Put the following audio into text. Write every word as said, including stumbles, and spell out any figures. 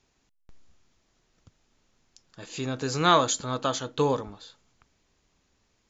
афина ты знала что наташа тормоз